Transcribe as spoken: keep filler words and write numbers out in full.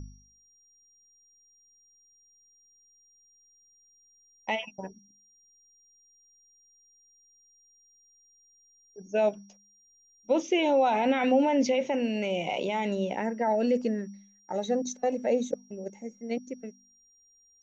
ايوه بالظبط. بصي، هو انا عموما شايفه ان، يعني هرجع اقول لك ان علشان تشتغلي في اي شغل وتحسي ان انت